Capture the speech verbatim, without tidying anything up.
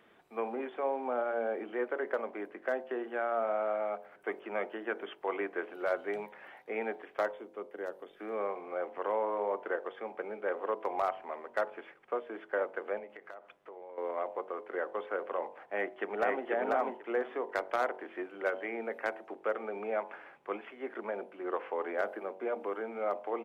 Νομίζω ε, ιδιαίτερα ικανοποιητικά και για το κοινό και για τους πολίτες. Δηλαδή είναι της τάξης των τριακόσια ευρώ, τριακόσια πενήντα ευρώ το μάθημα. Με κάποιες εκπτώσεις κατεβαίνει και κάποιο από τα τριακόσια ευρώ. Ε, και μιλάμε ε, για ένα μιλάμε... πλαίσιο κατάρτισης, δηλαδή είναι κάτι που παίρνει μια πολύ συγκεκριμένη πληροφορία, την οποία μπορεί να,